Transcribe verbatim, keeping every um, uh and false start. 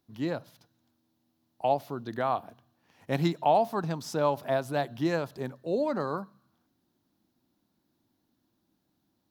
gift offered to God. And he offered himself as that gift in order